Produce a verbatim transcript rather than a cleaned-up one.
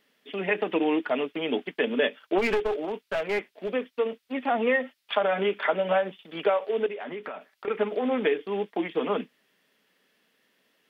해서 들어올 가능성이 높기 때문에 오히려 더 오장의 고백성 이상의 탈환이 가능한 시기가 오늘이 아닐까. 그렇다면 오늘 매수 포지션은